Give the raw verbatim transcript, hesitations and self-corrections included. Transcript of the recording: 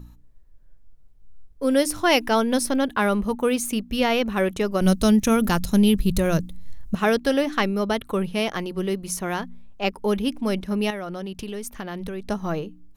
ঊনৈছ শ একাৱন্ন চনত আৰম্ভ কৰি চি পি আইয়ে ভাৰতীয় গণতন্ত্ৰৰ গাঁথনিৰ ভিতৰত ভাৰতলৈ সাম্যবাদ কঢ়িয়াই আনিবলৈ বিচৰা এক অধিক মধ্যমীয়া ৰণনীতিলৈ স্থানান্তৰিত হয়।